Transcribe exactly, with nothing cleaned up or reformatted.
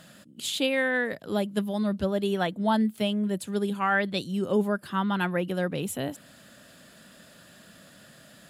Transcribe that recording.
share like the vulnerability, like one thing that's really hard that you overcome on a regular basis?